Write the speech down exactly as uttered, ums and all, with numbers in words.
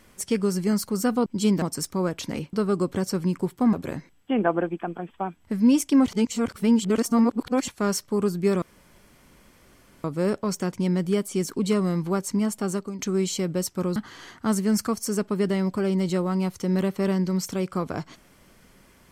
Związku Zawodowego Dzień Pomocy Społecznej, Dowego Pracowników Pomocy. Dzień dobry, witam Państwa. W Miejskim Ośrodku Więźniorstwa spór zbiorowy. Ostatnie mediacje z udziałem władz miasta zakończyły się bez porozumienia, a związkowcy zapowiadają kolejne działania, w tym referendum strajkowe.